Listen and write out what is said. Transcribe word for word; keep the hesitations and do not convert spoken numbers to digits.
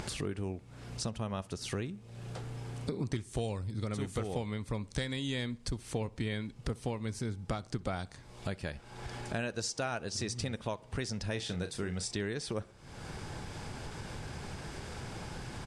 through till sometime after three? Until four. He's going to be performing from ten a.m. to four p.m. performances back to back. Okay. And at the start it says ten o'clock presentation. That's very mysterious.